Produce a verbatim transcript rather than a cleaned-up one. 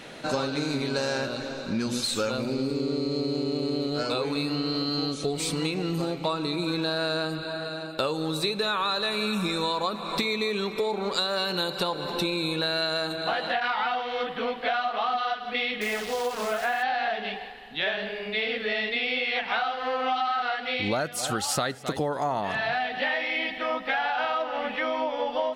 قليلا نصفه أو انقص منه قليلا أو زد عليه ورتل القرآن ترتيلا ودعوتك ربي بقرآنك جنبني حراني. Let's recite the Quran.